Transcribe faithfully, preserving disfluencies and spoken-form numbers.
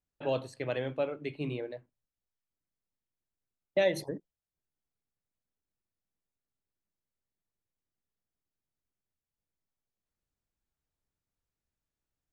बहुत इसके बारे में, पर देखी नहीं है मैंने। क्या है इसमें?